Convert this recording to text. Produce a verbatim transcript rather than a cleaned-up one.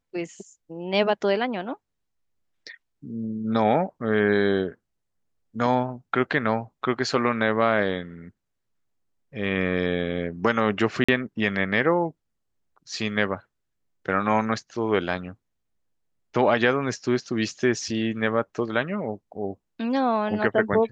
pues neva todo el año, ¿no? No, eh, no, creo que no. Creo que solo neva en... eh, bueno, yo fui en... Y en enero sí neva, pero no, no es todo el año. ¿Tú, allá donde tú estuviste, sí neva todo el año o, o No, con no qué tampoco. frecuencia?